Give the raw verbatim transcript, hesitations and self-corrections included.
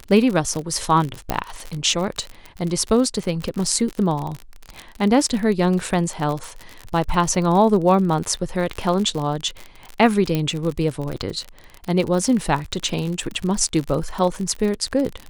Lady Russell was fond of Bath, in short, and disposed to think it must suit them all. And as to her young friend's health, by passing all the warm months with her at Kellynch Lodge, every danger would be avoided, and it was in fact a change which must do both health and spirits good.